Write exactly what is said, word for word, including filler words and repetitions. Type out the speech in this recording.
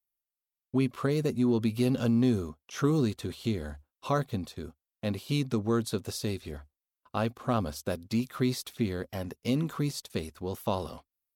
We pray that you will begin anew, truly to hear, hearken to, and heed the words of the Savior. I promise that decreased fear and increased faith will follow.